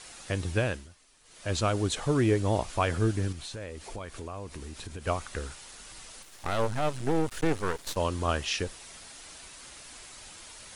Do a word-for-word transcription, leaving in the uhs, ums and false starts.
And then, as I was hurrying off, I heard him say quite loudly to the doctor, "I'll have no favorites on my ship."